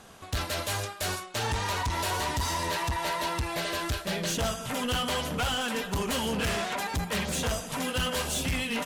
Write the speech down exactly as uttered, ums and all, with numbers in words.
امشب خونمون بله برونه، امشب خونمون شیرین